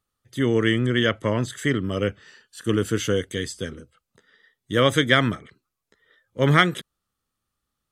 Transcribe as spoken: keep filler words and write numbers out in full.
trettio år yngre japansk filmare skulle försöka istället. Jag var för gammal. Om han